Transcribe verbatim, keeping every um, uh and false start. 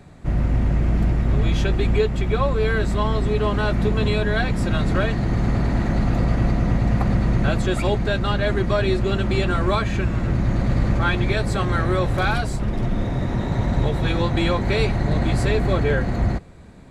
We should be good to go here as long as we don't have too many other accidents, right? Let's just hope that not everybody is going to be in a rush and trying to get somewhere real fast. Hopefully we'll be okay. We'll be safe out here.